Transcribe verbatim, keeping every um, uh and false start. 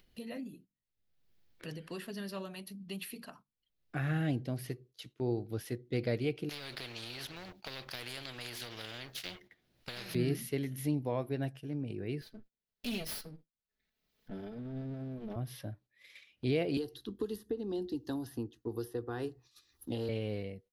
Ele ali, para depois fazer um isolamento e identificar. Ah, então você, tipo, você pegaria aquele organismo, colocaria no meio isolante para ver se ele desenvolve naquele meio, é isso? Isso. Ah, nossa. E é, e é tudo por experimento, então, assim, tipo, você vai é,